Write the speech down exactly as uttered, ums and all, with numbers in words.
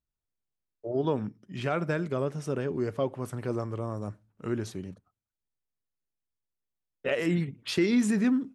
Oğlum Jardel Galatasaray'a UEFA Kupası'nı kazandıran adam. Öyle söyleyeyim. Ya, e, şeyi izledim.